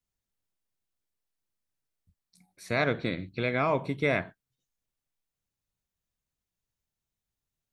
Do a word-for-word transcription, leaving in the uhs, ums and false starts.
Sério? Que, que legal. O que que é?